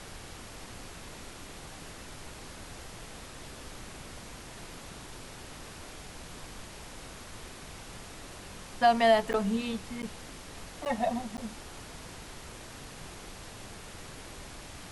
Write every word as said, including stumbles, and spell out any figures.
Dá-me Electro Hit.